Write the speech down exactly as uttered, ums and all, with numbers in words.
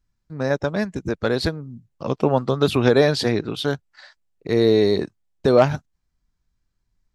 inmediatamente, te parecen otro montón de sugerencias y entonces eh, te vas